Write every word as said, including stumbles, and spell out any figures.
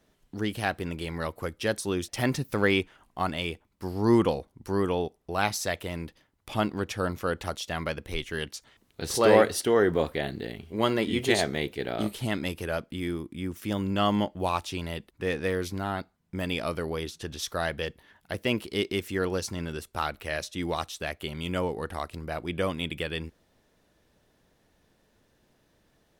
recapping the game real quick. Jets lose ten to three on a brutal, brutal last-second punt return for a touchdown by the Patriots. A story, storybook ending. One that you, you just can't make it up. You can't make it up. You you feel numb watching it. There's not many other ways to describe it. I think if you're listening to this podcast, you watch that game, you know what we're talking about. We don't need to get in.